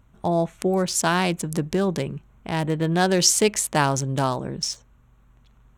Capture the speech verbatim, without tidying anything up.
all four sides of the building added another six thousand dollars.